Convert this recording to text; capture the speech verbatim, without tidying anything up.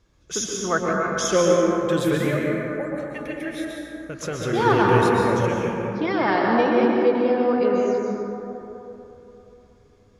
This is working. So, does video work in Pinterest? That sounds like yeah. a really basic question. Yeah, native video is